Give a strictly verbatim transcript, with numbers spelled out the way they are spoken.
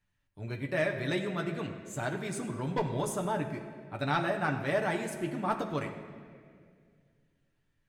உங்ககிட்ட விலையும் அதிகம், சர்வீஸும் ரொம்ப மோசமா இருக்கு. அதனால நான் வேற ஐஎஸ்பிக்கு மாத்தப் போறேன்.